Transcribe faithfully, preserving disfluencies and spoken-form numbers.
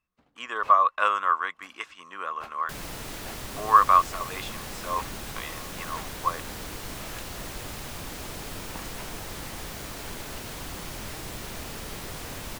either about Eleanor Rigby, if he knew Eleanor, or about salvation itself, and, you know, what